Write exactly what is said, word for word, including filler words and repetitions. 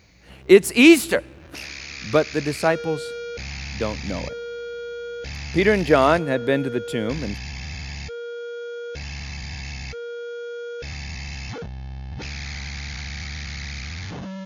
It's Easter, but the disciples don't know it. Peter and John had been to the tomb, and